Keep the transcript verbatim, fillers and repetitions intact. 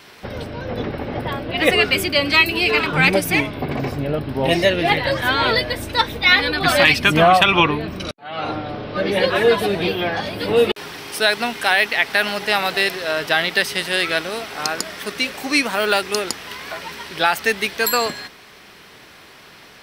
এটা থেকে বেশি ডেঞ্জার নেকি এখানে ভরাই থৈছে ডেঞ্জার বেশি সাইজটা তো বিশাল বড় সো একদম কারেক্ট একটার মধ্যে আমাদের জার্নিটা শেষ হয়ে গেল আর সত্যি খুবই ভালো লাগলো লাস্টের দিকটা তো